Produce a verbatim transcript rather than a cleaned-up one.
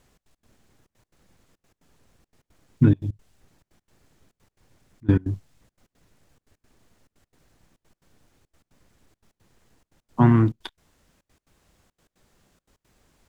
네. 네. 음.